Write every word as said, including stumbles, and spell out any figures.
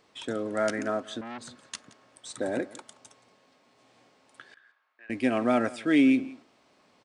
show routing options, static. And again, on router three,